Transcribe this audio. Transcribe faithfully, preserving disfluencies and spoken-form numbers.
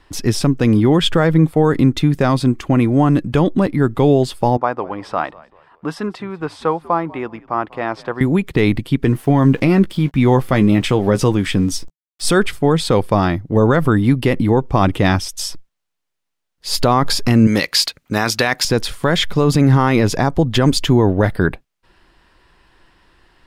is something you're striving for in two thousand twenty-one, don't let your goals fall by the wayside. Listen to the SoFi Daily Podcast every weekday to keep informed and keep your financial resolutions. Search for SoFi wherever you get your podcasts. Stocks and mixed. NASDAQ sets fresh closing high as Apple jumps to a record.